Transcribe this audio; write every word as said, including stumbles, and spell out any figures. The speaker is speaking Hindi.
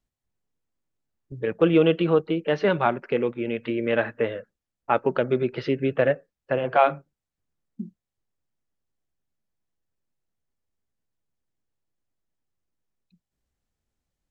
बिल्कुल यूनिटी होती, कैसे हम भारत के लोग यूनिटी में रहते हैं? आपको कभी भी किसी भी तरह तरह का।